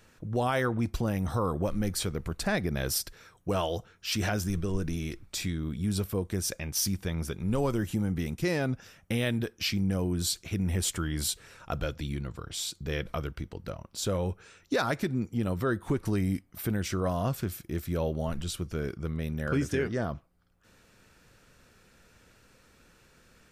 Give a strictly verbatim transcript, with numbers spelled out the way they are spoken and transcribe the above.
why are we playing her? What makes her the protagonist? Well, she has the ability to use a focus and see things that no other human being can. And she knows hidden histories about the universe that other people don't. So, yeah, I can, you know, very quickly finish her off if, if y'all want, just with the, the main narrative. Please do. Here. Yeah.